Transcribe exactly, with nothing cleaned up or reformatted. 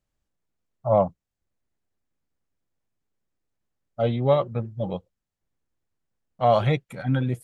اه، ايوه بالضبط. اه هيك انا اللي